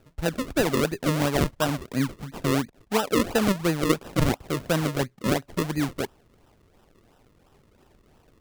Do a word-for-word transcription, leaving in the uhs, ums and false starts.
participated in what I found institute? What were some of the workshops or some of the activities that